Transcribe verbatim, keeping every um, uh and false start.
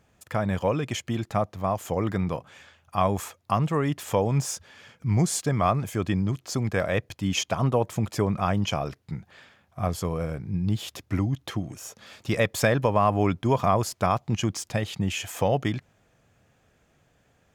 keine Rolle gespielt hat, war folgender. Auf Android-Phones musste man für die Nutzung der App die Standortfunktion einschalten, also äh, nicht Bluetooth. Die App selber war wohl durchaus datenschutztechnisch Vorbild.